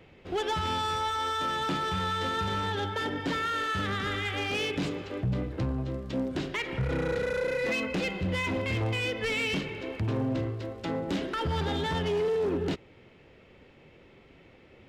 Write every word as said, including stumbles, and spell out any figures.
With all of my might, and bring it, baby, I wanna love you.